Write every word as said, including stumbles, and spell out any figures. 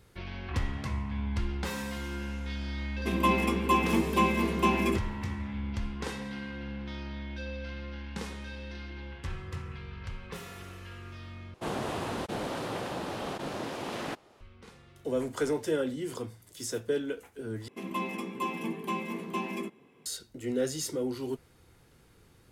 On va vous présenter un livre qui s'appelle euh, « Du nazisme à aujourd'hui ».